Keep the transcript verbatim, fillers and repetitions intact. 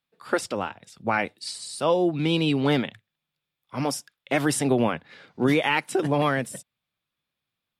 crystallize why so many women, almost every single one, react to Lawrence